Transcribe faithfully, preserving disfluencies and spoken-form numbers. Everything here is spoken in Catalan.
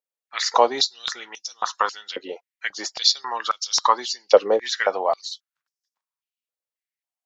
Els codis no es limiten als presents aquí, existeixen molts altres codis intermedis graduals.